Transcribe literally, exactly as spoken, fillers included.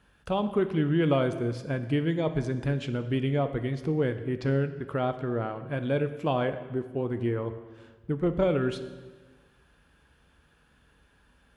Tom quickly realized this, and giving up his intention of beating up against the wind, he turned the craft around and let it fly before the gale. The propellers